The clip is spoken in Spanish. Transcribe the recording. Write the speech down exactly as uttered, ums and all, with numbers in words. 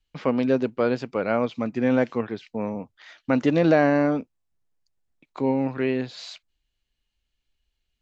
Familias de padres separados mantienen la correspo- mantienen la corres-